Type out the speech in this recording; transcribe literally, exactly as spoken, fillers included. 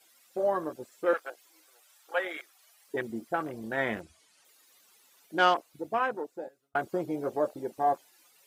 form of a servant, even a slave, in becoming man. Now, the Bible says, I'm thinking of what the Apostle